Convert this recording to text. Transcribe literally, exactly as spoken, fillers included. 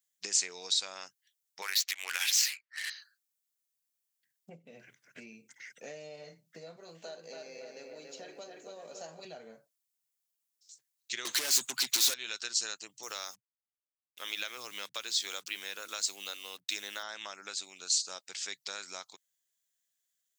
deseosa por estimularse. Sí. Eh, te iba a preguntar, eh, ¿The Witcher cuánto? O sea, es muy larga. Creo que hace poquito salió la tercera temporada. A mí la mejor me pareció la primera, la segunda no tiene nada de malo, la segunda está perfecta, es la